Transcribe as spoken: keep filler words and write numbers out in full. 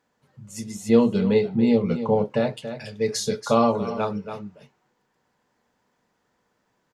Division de maintenir le contact avec ce corps le lendemain.